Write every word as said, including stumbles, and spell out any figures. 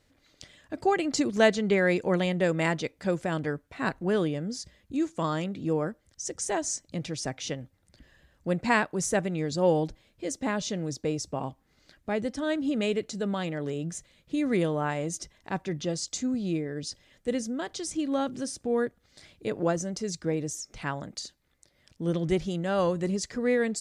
According to legendary Orlando Magic co-founder Pat Williams, you find your success intersection. When Pat was seven years old, his passion was baseball. By the time he made it to the minor leagues, he realized, after just two years, that as much as he loved the sport, it wasn't his greatest talent. Little did he know that his career in